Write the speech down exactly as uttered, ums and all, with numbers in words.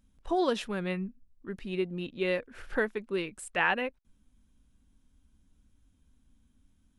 Polish women, repeated Mitya, perfectly ecstatic.